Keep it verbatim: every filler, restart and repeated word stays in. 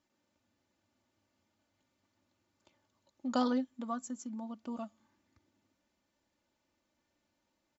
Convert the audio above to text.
голы двадцать седьмого тура